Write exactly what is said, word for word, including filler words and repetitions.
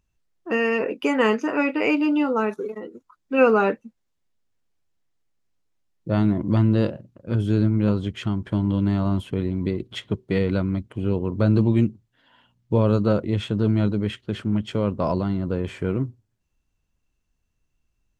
Ee, genelde öyle eğleniyorlardı yani. Kutluyorlardı. Yani ben de özledim birazcık şampiyonluğu, ne yalan söyleyeyim. Bir çıkıp bir eğlenmek güzel olur. Ben de bugün bu arada yaşadığım yerde Beşiktaş'ın maçı vardı. Alanya'da yaşıyorum.